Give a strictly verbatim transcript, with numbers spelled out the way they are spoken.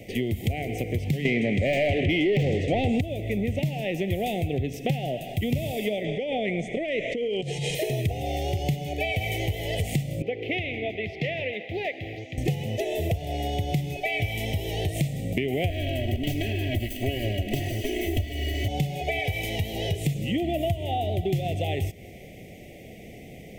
You glance at the screen and there he is. One look in his eyes and you're under his spell. You know you're going straight to the king of the scary flicks. Beware the magic word. You will all do as I say.